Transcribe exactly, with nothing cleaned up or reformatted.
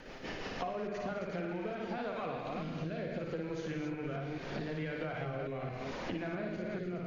قولك ترك المباح هذا غلط. لا يترك المسلم المباح الذي أباحه الله، إنما يترك